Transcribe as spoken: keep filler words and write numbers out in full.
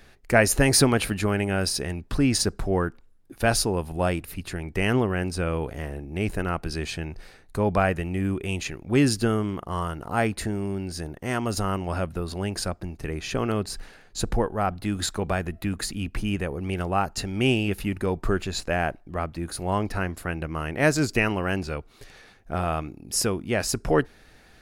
Guys, thanks so much for joining us, and please support Vessel of Light featuring Dan Lorenzo and Nathan Opposition. Go buy the new Ancient Wisdom on iTunes and Amazon. We'll have those links up in today's show notes. Support Rob Dukes. Go buy the Dukes E P. That would mean a lot to me if you'd go purchase that. Rob Dukes, longtime friend of mine, as is Dan Lorenzo. Um, so, yeah, support